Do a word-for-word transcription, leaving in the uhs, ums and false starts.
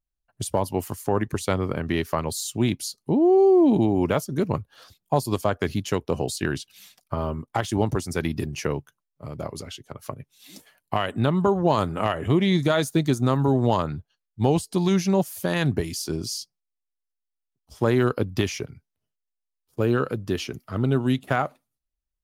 responsible for forty percent of the N B A Finals sweeps. Ooh, that's a good one. Also, the fact that he choked the whole series. Um, actually, one person said he didn't choke. Uh, that was actually kind of funny. All right, number one. All right, who do you guys think is number one? Most delusional fan bases, player edition. Player edition. I'm going to recap